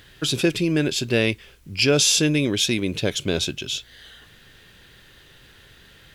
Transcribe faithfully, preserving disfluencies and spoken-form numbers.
to fifteen minutes a day just sending and receiving text messages.